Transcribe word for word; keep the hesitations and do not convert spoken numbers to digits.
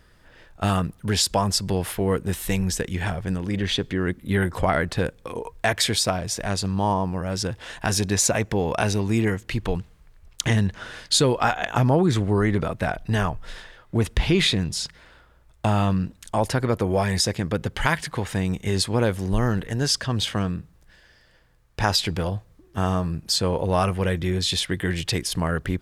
um, responsible for the things that you have and the leadership you're you're required to exercise as a mom or as a as a disciple, as a leader of people. And so I, I'm always worried about that. Now, with patience, um, I'll talk about the why in a second, but the practical thing is what I've learned, and this comes from Pastor Bill. Um, so a lot of what I do is just regurgitate smarter people.